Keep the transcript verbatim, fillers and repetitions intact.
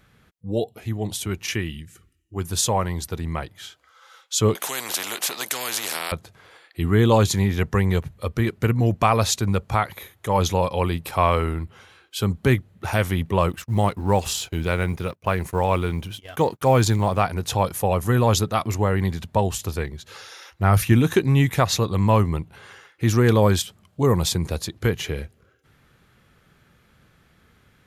what he wants to achieve with the signings that he makes. So at Quins, he looked at the guys he had. He realised he needed to bring a, a bit, bit more ballast in the pack. Guys like Ollie Cohn, some big, heavy blokes. Mike Ross, who then ended up playing for Ireland. Yep. Got guys in like that in the tight five. Realised that that was where he needed to bolster things. Now, if you look at Newcastle at the moment, he's realised we're on a synthetic pitch here.